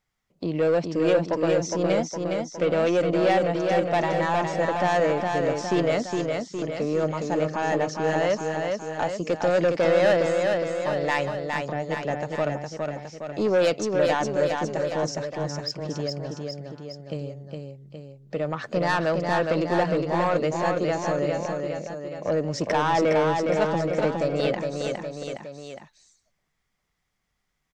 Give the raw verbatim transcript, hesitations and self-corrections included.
y luego estudié un poco de cine, cines, pero hoy en día no estoy para nada cerca de, de los cines, cines, porque vivo más alejada de las ciudades, así que todo lo que veo es online, a través de plataformas, y voy explorando distintas cosas que me van sugiriendo. Eh, eh, pero más que nada me gusta ver películas de humor, de sátiras o de, o de, o de musicales, cosas como entretenidas.